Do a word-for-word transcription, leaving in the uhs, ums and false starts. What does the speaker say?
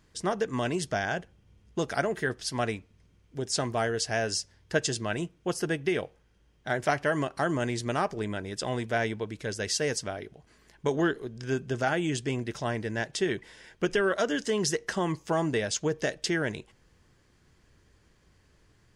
It's not that money's bad. Look, I don't care if somebody with some virus has touches money. What's the big deal? In fact, our our money's monopoly money. It's only valuable because they say it's valuable. But we're the, the value is being declined in that too. But there are other things that come from this with that tyranny.